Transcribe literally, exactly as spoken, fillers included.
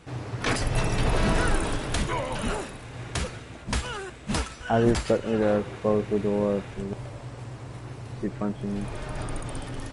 How do you expect me to close the door if you keep punching me?